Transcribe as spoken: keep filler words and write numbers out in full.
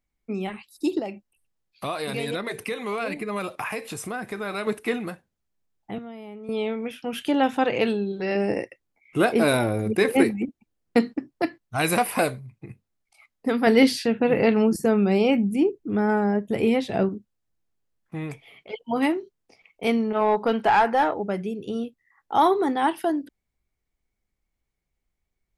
احكي لك. اه يعني جاية. رمت كلمة بقى كده، ما لقحتش اسمها كده، رمت كلمة. ايوه يعني مش مشكلة فرق ال لا التسميات تفرق. دي. عايز افهم. معلش، فرق المسميات دي ما تلاقيهاش قوي. مم. المهم انه كنت قاعدة وبعدين ايه، اه ما انا عارفة